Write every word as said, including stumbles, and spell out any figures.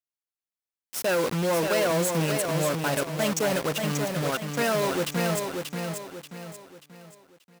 So more so whales more means whales more phytoplankton, which means more krill, which means which means which means